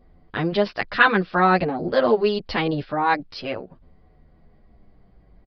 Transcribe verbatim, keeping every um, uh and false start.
I'm just a common frog and a little wee tiny frog, too.